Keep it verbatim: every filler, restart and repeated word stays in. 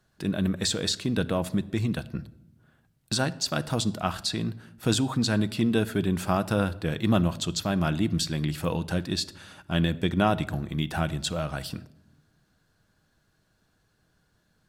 in einem S O S-Kinderdorf mit Behinderten. Seit zweitausendachtzehn versuchen seine Kinder für den Vater, der immer noch zu zweimal lebenslänglich verurteilt ist, eine Begnadigung in Italien zu erreichen.